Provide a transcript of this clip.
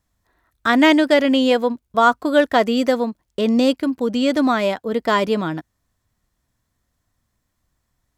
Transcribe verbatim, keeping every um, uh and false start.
അനനുകരണീയവും വാക്കുകൾക്കതീതവും എന്നേക്കും പുതിയതുമായ ഒരു കാര്യമാണ്